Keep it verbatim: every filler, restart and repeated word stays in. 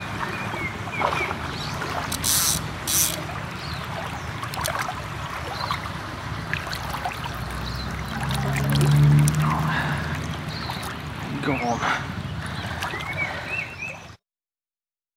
Go on.